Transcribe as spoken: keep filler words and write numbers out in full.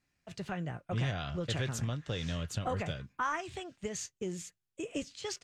have to find out. Okay, yeah. We'll check if it's on monthly, it. no, it's not okay. worth it. I think this is, it's just